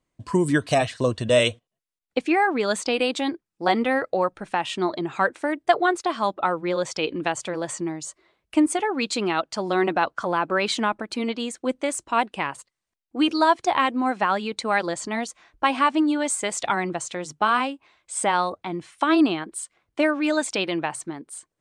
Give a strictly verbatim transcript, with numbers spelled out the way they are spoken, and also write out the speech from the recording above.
Improve your cash flow today. If you're a real estate agent, lender, or professional in Hartford that wants to help our real estate investor listeners, consider reaching out to learn about collaboration opportunities with this podcast. We'd love to add more value to our listeners by having you assist our investors buy, sell, and finance their real estate investments.